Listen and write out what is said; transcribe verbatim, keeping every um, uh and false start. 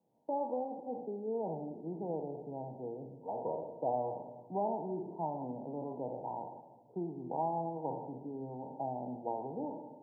So very good for you, and you hear it as younger. Likewise. So why don't you tell me a little bit about who you are, what you do, and why you're here?